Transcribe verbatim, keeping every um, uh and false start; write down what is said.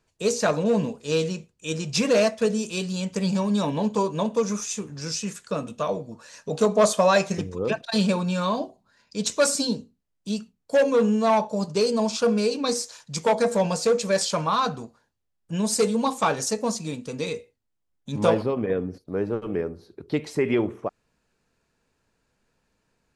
esse aluno, ele, ele direto, ele, ele entra em reunião. Não tô, não tô justi- justificando, tá, Hugo? O que eu posso falar é que ele podia Uhum. estar em reunião e, tipo assim, e como eu não acordei, não chamei, mas de qualquer forma, se eu tivesse chamado, não seria uma falha. Você conseguiu entender? Então, Mais ou menos, mais ou menos. O que que seria o